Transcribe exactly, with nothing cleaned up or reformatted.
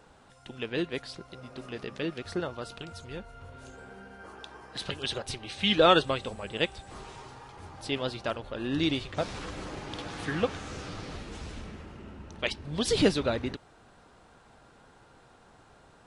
Dunkle Welt wechseln, in die dunkle Welt wechseln, aber was bringt's mir? Das bringt mir sogar ziemlich viel, ja, das mache ich doch mal direkt. Sehen, was ich da noch erledigen kann. Flupp. Vielleicht muss ich ja sogar in die